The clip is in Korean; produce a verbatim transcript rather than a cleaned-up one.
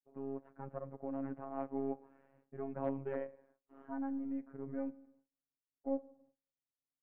또 착한 사람도 고난을 당하고 이런 가운데 하나님이 그러면 꼭